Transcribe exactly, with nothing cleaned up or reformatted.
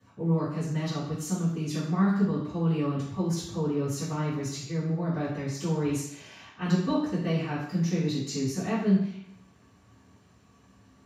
O'Rourke has met up with some of these remarkable polio and post-polio survivors to hear more about their stories and a book that they have contributed to. So Evelyn,